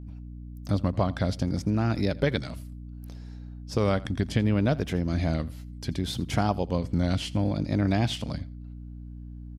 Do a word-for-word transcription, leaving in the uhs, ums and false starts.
as my podcasting is not yet big enough, so that I can continue another dream I have to do some travel both national and internationally.